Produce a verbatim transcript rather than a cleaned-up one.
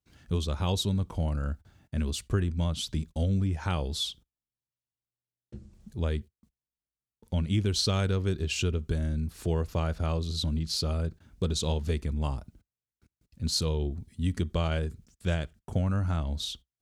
It was a house on the corner, and it was pretty much the only house. Like, on either side of it, it should have been four or five houses on each side, but it's all vacant lot. And so you could buy that corner house